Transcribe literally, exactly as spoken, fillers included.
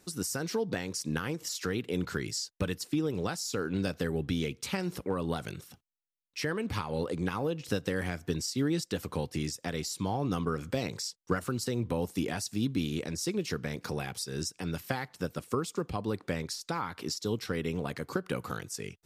was the central bank's ninth straight increase, but it's feeling less certain that there will be a tenth or eleventh. Chairman Powell acknowledged that there have been serious difficulties at a small number of banks, referencing both the S V B and Signature Bank collapses and the fact that the First Republic Bank stock is still trading like a cryptocurrency.